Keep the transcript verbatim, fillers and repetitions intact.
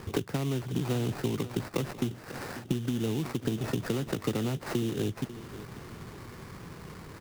Czekamy, zbliżają się uroczystości jubileuszu pięćdziesięciolecia koronacji